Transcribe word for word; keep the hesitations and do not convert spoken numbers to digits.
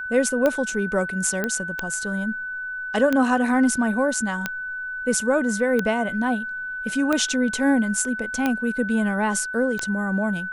"There's the whiffletree broken, sir," said the postilion. "I don't know how to harness my horse now. This road is very bad at night. If you wish to return and sleep at Tank, we could be in Arras early tomorrow morning."